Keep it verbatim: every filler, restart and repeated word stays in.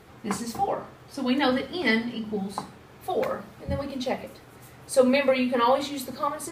This is four. So we know that n equals four, and then we can check it. So remember, you can always use the common sense.